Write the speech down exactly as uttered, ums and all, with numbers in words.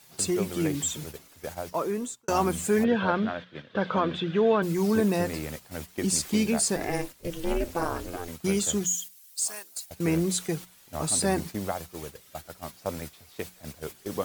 tilgivelse og ønsket om at følge ham, der kom til jorden julenat i skikkelse af et lille barn, Jesus, sandt menneske og sand.